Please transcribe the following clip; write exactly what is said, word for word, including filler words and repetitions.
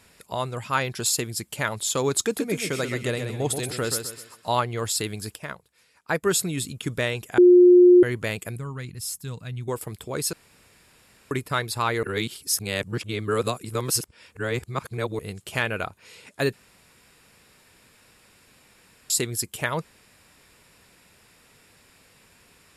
on their high interest savings account. So it's good to make sure that you're getting the most interest on your savings account. I personally use E Q Bank, Bank, and their rate is still anywhere from twice forty times higher in Canada. At a savings account,